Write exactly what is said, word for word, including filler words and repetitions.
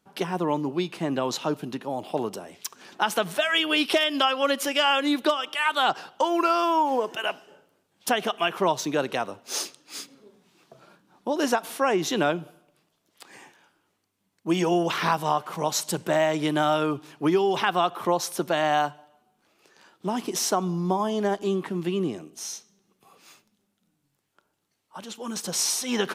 gather on the weekend I was hoping to go on holiday. That's the very weekend I wanted to go, and you've got to gather. Oh no, I better take up my cross and go to gather. Well, there's that phrase, you know, we all have our cross to bear, you know. We all have our cross to bear. Like it's some minor inconvenience. I just want us to see the